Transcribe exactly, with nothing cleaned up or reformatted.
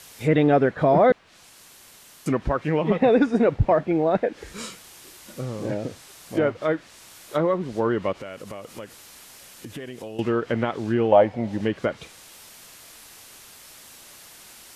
hitting other cars. It's in a parking lot? Yeah, this is in a parking lot. Oh. Yeah, yeah I, I always worry about that, about, like, getting older and not realizing you make that